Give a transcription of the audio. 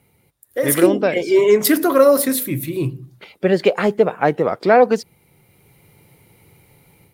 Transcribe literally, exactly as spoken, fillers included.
Es Mi pregunta que, es... En cierto grado sí es fifí. Pero es que ahí te va, ahí te va. Claro que es...